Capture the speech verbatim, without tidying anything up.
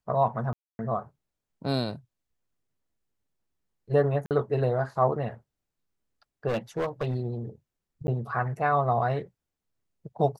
เขาออกมาทำงานก่อนอืมเรื่องนี้สรุปได้เลยว่าเขาเนี่ยเกิดช่วงปีหนึ่งพันเก้าร้อยหก